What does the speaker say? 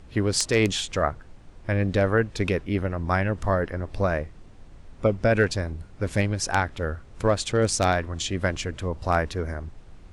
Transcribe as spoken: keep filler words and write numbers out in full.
He was stage-struck, and endeavored to get even a minor part in a play. But Betterton, the famous actor, thrust her aside when she ventured to apply to him.